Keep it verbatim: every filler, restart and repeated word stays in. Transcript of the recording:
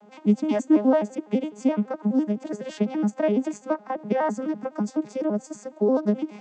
Ведь местные власти перед тем, как выдать разрешение на строительство, обязаны проконсультироваться с экологами